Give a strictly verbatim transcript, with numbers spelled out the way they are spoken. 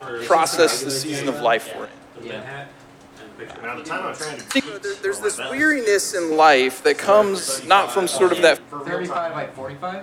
process the season of life we're in. Yeah. Now, the time I'm trying to there's this weariness in life that comes not from sort of that thirty-five by forty-five.